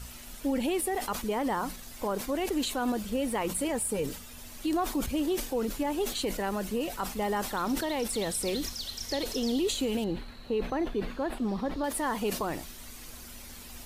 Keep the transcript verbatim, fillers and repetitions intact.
पुढे जर आपल्याला कॉर्पोरेट विश्वामध्ये जायचे असेल किंवा कुठेही कोणत्याही क्षेत्रामध्ये आपल्याला काम करायचे असेल तर इंग्लिश येणे हे पण तितकंच महत्त्वाचं आहे. पण